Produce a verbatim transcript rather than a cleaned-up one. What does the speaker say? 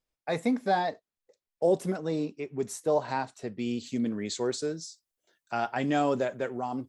I think that ultimately it would still have to be human resources. Uh, I know that that Ram